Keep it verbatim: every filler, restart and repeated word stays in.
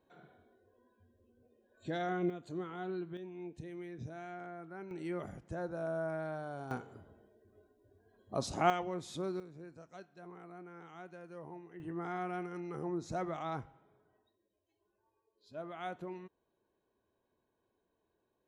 كانت مع البنت مثالا يحتذى. أصحاب السدس تقدم لنا عددهم إجمالا أنهم سبعة سبعة